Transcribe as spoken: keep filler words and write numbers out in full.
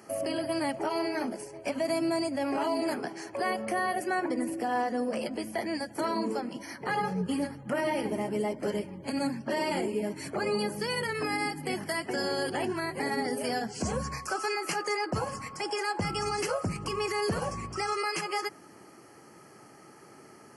We looking at phone numbers. If it ain't money, then wrong number. Black card is my business card. The way it be setting the tone for me. I don't need a brag, but I be like, put it in the bag, yeah. When you see them racks, they stacked up like my ass, yeah. Shoot, go from the south to the booth. Make it all back in one loop. Give me the loot. Never mind, I got it.